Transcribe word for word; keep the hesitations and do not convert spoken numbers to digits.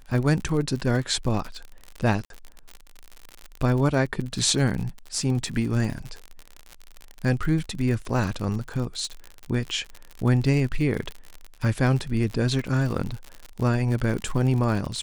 I went towards a dark spot that, by what I could discern, seemed to be land, and proved to be a flat on the coast, which, when day appeared, I found to be a desert island lying about twenty miles